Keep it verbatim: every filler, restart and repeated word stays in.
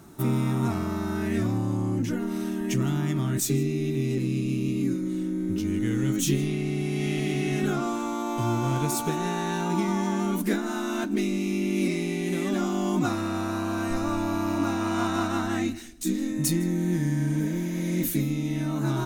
Dry martini, jigger of gin. Oh, what a spell you've got me in. Oh my, oh my, do, do you feel high?